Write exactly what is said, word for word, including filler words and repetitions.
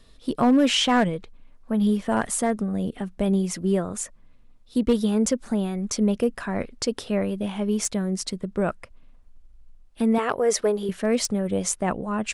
He almost shouted when he thought suddenly of Benny's wheels. He began to plan to make a cart to carry the heavy stones to the brook. And that was when he first noticed that watch